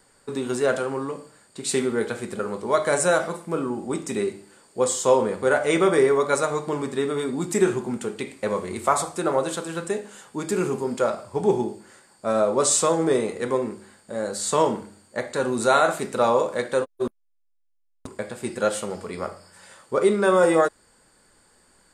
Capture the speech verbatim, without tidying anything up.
দুই কেজি আটার মূল্য ঠিক সেইভাবে একটা ফিতরার মতো ওয়া কাজা হুকমুল উইতরে ওয়া সাওমে কইরা এইভাবে ওয়া কাজা হুকমুল উইতরে এইভাবে উইতরের হুকুমটা ঠিক এভাবে এই পাঁচ ওয়াক্ত নামাজের সাথে সাথে উইতরের হুকুমটা হুবহু ওয়া সাওমে এবং সাওম একটা রোজার ফিতরাও একটা একটা ফিতরার সমপরিমাণ ওয়া ইন্নামা